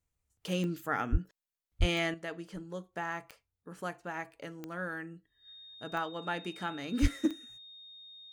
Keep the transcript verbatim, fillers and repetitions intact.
came from, and that we can look back, reflect back, and learn about what might be coming.